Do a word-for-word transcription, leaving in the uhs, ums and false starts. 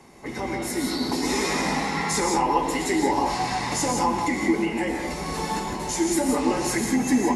透明師上校粒子精華，雙效激活年輕，全新能量醒標精華。